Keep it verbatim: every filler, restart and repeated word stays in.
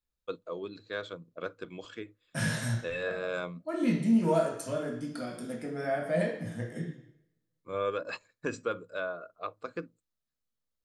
الاول كده عشان ارتب مخي. آم، قول لي اديني وقت وانا اديك وقت، لكن أنا فاهم. آه، لا، استنى. آه، اعتقد